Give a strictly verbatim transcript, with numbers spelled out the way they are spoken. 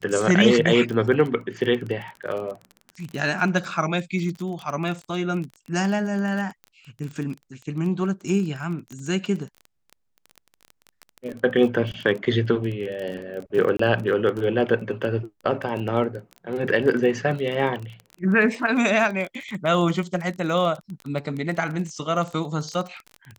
اللي هو صريخ اي اي ضحك ما بينهم صريخ ضحك اه. يعني عندك حرامية في كي جي اتنين وحرامية في تايلاند، لا لا لا لا لا، الفيلم الفيلمين دولت ايه يا عم، ازاي كده؟ فاكر انت في كي جي اتنين بي... بيقول لها بيقول له بيقول لها ده ده انت هتتقطع النهارده، قامت قال له زي سامية يعني. ازاي فاهم يعني. لو شفت الحته اللي هو لما كان بينادي على البنت الصغيره فوق في السطح،